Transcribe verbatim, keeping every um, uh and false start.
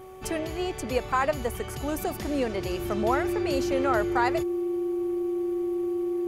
Opportunity to be a part of this exclusive community. For more information or a private